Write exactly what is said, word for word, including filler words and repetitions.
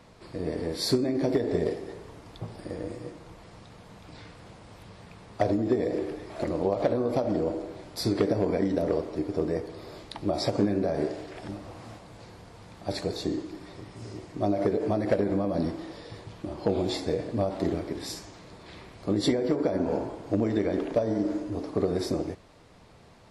えー、数年かけて、えー、ある意味でこのお別れの旅を続けた方がいいだろうということで、まあ、昨年来あちこち招ける、招かれるままに訪問して回っているわけです。この市ヶ教会も思い出がいっぱいのところですので、